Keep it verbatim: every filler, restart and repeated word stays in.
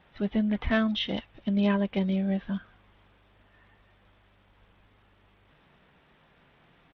within the township in the Allegheny River.